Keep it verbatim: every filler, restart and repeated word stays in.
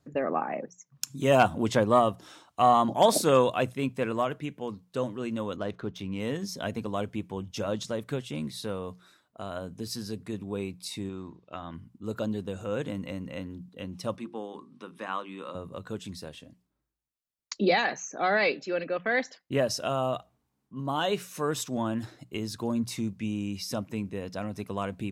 their lives. Yeah, which I love. Um, also, I think that a lot of people don't really know what life coaching is. I think a lot of people judge life coaching. So uh, this is a good way to um, look under the hood and, and, and, and tell people the value of a coaching session. Yes. All right. Do you want to go first? Yes. Uh, my first one is going to be something that I don't think a lot of people